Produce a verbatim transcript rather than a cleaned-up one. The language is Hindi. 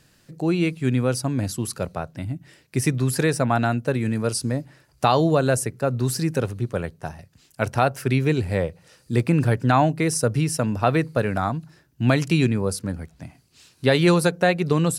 कोई एक यूनिवर्स हम महसूस कर पाते हैं, किसी दूसरे समानांतर यूनिवर्स में ताऊ वाला सिक्का दूसरी तरफ भी पलटता है। अर्थात फ्री विल है, लेकिन घटनाओं के सभी संभावित परिणाम मल्टी यूनिवर्स में घटते हैं। या ये हो सकता है कि दोनों